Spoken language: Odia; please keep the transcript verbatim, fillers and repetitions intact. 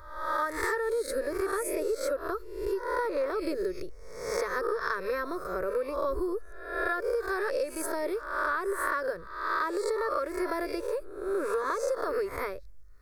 ଅନ୍ଧାରରେ ଝୁଲୁଥିବା ସେହି ଛୋଟ ଫିକା ନୀଳ ବିନ୍ଦୁଟି, ଯାହାକୁ ଆମେ ଆମ ଘର ବୋଲି କହୁ, ପ୍ରତିଥର ଏ ବିଷୟରେ କାର୍ଲ ସାଗନ୍ ଆଲୋଚନା କରୁଥିବାର ଦେଖି ମୁଁ ରୋମାଞ୍ଚିତ ହୋଇଥାଏ।